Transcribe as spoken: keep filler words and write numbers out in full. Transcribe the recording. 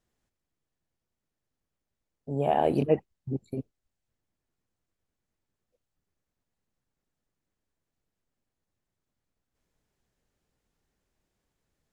Yeah, you know.